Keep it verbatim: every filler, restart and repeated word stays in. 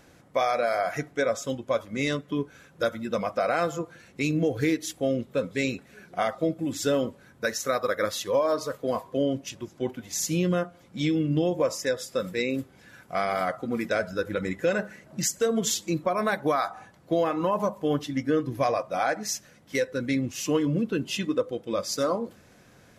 para a recuperação do pavimento da Avenida Matarazzo, em Morretes com também a conclusão da Estrada da Graciosa, com a ponte do Porto de Cima e um novo acesso também à comunidade da Vila Americana. Estamos em Paranaguá com a nova ponte ligando Valadares, que é também um sonho muito antigo da população.